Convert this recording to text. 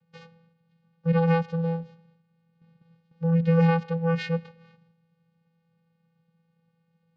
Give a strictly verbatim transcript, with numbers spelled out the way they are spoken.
We don't have to move. We do have to worship.